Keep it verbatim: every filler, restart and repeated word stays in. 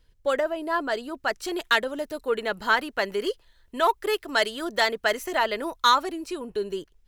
పొడవైన మరియు పచ్చని అడవులతో కూడిన భారీ పందిరి నోక్రెక్ మరియు దాని పరిసరాలను ఆవరించి ఉంటుంది.